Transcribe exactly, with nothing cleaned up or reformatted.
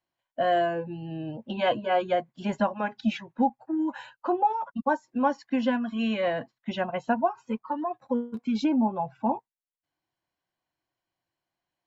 Euh, Il y a, il y a, il y a les hormones qui jouent beaucoup. Comment, moi, c- moi ce que j'aimerais, euh, ce que j'aimerais savoir, c'est comment protéger mon enfant